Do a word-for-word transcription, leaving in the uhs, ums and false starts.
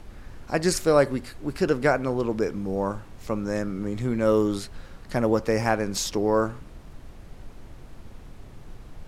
I just feel like we we could have gotten a little bit more from them. I mean, who knows kind of what they had in store.